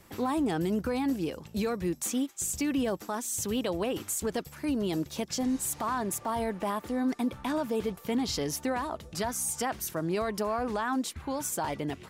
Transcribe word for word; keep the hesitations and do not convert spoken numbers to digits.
Langham in Grandview. Your boutique Studio Plus suite awaits with a premium kitchen, spa-inspired bathroom, and elevated finishes throughout. Just steps from your door, lounge poolside in a